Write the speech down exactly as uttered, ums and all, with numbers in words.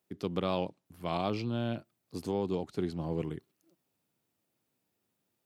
to bral vážne z dôvodov, o ktorých sme hovorili.